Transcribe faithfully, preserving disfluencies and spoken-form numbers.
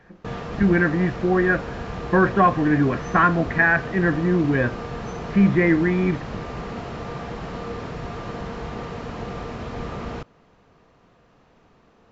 two interviews for you. First off, we're going to do a simulcast interview with T J Reeves.